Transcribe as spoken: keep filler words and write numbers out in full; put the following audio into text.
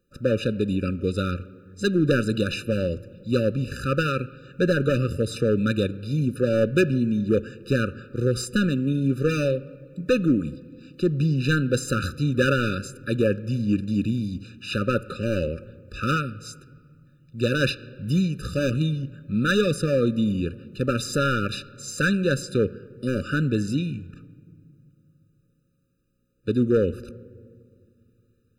باشد به دیران گذر، ز گودرز گشواد یابی خبر. به درگاه خسرو مگر گیو را ببینی و گر رستم نیو را بگویی که بیژن به سختی در است. اگر دیرگیری شود کار پست، گرش دید خواهی میاسای دیر. که بر سرش سنگ است و آهن به زیر. بدو گفت